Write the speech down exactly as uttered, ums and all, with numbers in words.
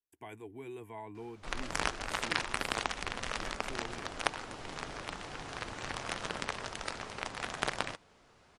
by the will of our Lord Jesus.